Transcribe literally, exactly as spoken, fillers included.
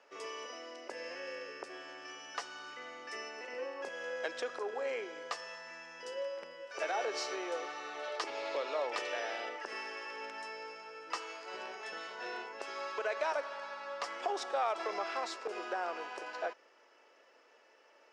and took away that I done slept for a long time. But I got a postcard from a hospital down in Kentucky.